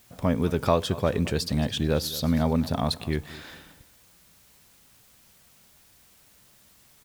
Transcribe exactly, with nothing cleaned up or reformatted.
point with the culture quite interesting, actually. That's something I wanted to ask you.